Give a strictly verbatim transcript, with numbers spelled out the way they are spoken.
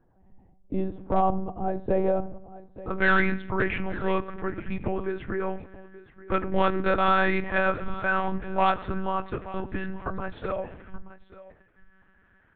is from Isaiah, a very inspirational book for the people of Israel, but one that I have found lots and lots of hope in for myself.